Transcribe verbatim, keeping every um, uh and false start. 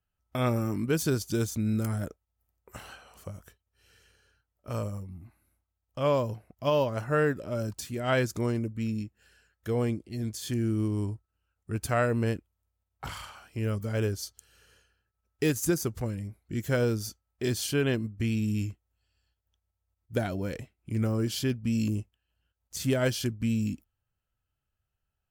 Um, this is just not, fuck. Um, oh, oh, I heard uh, T I is going to be going into retirement. You know, that is, it's disappointing because it shouldn't be that way. You know, it should be, T I should be